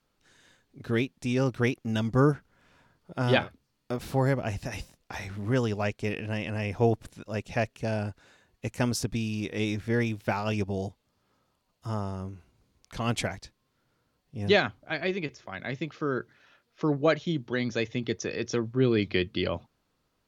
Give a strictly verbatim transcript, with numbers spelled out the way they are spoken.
Great deal, great number. Uh, yeah. For him, I th- I really like it, and I and I hope that, like heck, uh, it comes to be a very valuable um, contract. You know? Yeah, I, I think it's fine. I think for for what he brings, I think it's a it's a really good deal.